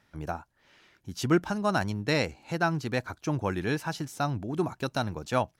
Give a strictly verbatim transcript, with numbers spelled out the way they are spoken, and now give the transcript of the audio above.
합니다. 이 집을 판 건 아닌데 해당 집의 각종 권리를 사실상 모두 맡겼다는 거죠.